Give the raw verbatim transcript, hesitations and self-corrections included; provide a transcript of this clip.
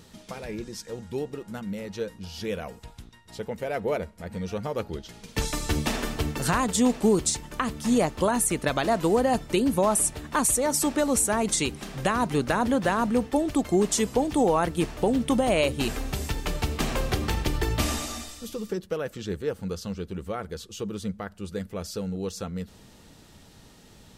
para eles é o dobro na média geral. Você confere agora, aqui no Jornal da C U T. Rádio C U T. Aqui a classe trabalhadora tem voz. Acesso pelo site w w w ponto cut ponto org ponto b r. Um estudo feito pela F G V, a Fundação Getúlio Vargas, sobre os impactos da inflação no orçamento